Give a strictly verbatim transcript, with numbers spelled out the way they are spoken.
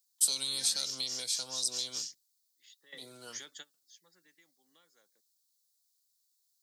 sorun yaşar yani, mıyım, yaşamaz mıyım işte, bilmiyorum. Kuşak çatışması dediğim bunlar zaten.